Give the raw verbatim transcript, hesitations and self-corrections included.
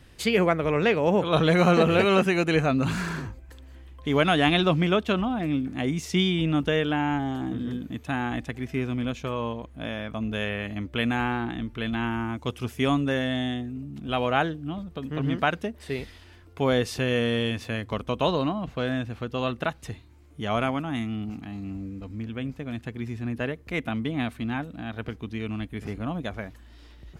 Sigue jugando con los Legos, ojo. Los Legos, los Legos los sigo utilizando. Y bueno, ya en el dos mil ocho, ¿no? En, ahí sí noté la el, esta, esta crisis de dos mil ocho, eh, donde en plena en plena construcción de laboral, ¿no? Por, por uh-huh. mi parte, sí. pues eh, se cortó todo, ¿no? Fue, se fue todo al traste. Y ahora, bueno, en, en dos mil veinte, con esta crisis sanitaria, que también al final ha repercutido en una crisis económica. O sea,